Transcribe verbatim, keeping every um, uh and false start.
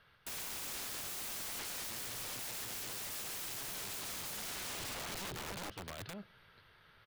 So weiter.